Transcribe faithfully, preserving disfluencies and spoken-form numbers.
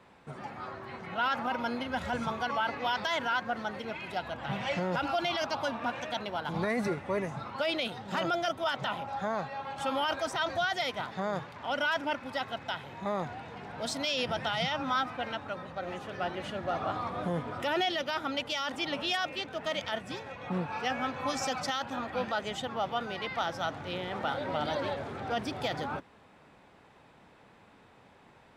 रात भर मंदिर में हर मंगलवार को आता है, रात भर मंदिर में पूजा करता है। हाँ। हमको नहीं लगता कोई भक्त करने वाला। नहीं जी, कोई नहीं, कोई नहीं। हाँ। हर मंगल को आता है। हाँ। सोमवार को शाम को आ जाएगा। हाँ। और रात भर पूजा करता है। हाँ। उसने ये बताया, माफ करना प्रभु परमेश्वर बागेश्वर बाबा। हाँ। कहने लगा, हमने की अर्जी लगी आपकी? तो करे अर्जी। जब हम खुद साक्षात हमको बागेश्वर बाबा मेरे पास आते हैं बालाजी, तो अर्जी क्या जरूरत?